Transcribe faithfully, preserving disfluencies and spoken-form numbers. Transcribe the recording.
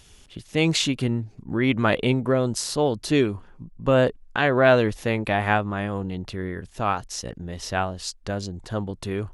She thinks she can read my ingrown soul too, but I rather think I have my own interior thoughts that Miss Alice doesn't tumble to.